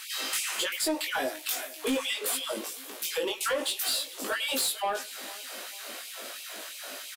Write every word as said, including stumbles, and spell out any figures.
Jackson Kayak, we make fun. Penny branches, pretty smart.